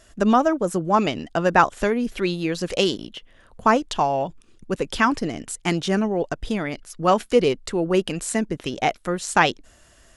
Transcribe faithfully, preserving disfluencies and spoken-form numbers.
The mother was a woman of about thirty-three years of age, quite tall, with a countenance and general appearance well fitted to awaken sympathy at first sight.